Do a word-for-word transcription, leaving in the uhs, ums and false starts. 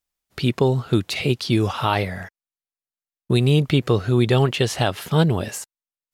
People who take you higher. We need people who we don't just have fun with,